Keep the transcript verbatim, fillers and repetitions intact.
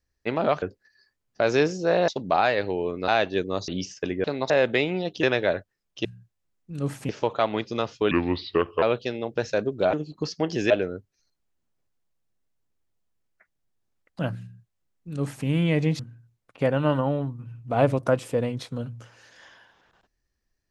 bem maior, cara. Às vezes é nosso bairro, na cidade, nossa isso, tá ligado? Nossa, é bem aqui, né, cara? Que No fim. se focar muito na folha, você acaba que não percebe o galho que costumam dizer, olha, né? É, no fim, a gente, querendo ou não, vai voltar diferente, mano.